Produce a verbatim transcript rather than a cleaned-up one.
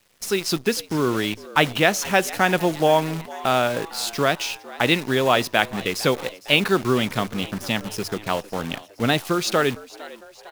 So this brewery, I guess, has kind of a long uh, stretch. I didn't realize back in the day. So Anchor Brewing Company from San Francisco, California. When I first started